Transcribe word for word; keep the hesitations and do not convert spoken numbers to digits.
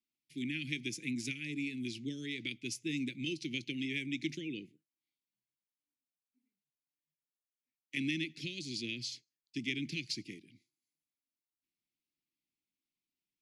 We now have this anxiety and this worry about this thing that most of us don't even have any control over. And then it causes us to get intoxicated.